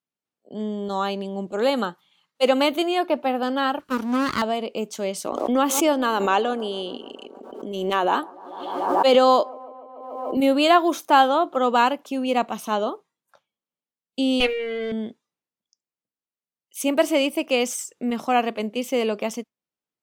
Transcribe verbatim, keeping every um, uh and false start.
no hay ningún problema. Pero me he tenido que perdonar por no haber hecho eso. No ha sido nada malo ni, ni nada, pero me hubiera gustado probar qué hubiera pasado. Y mmm, siempre se dice que es mejor arrepentirse de lo que has hecho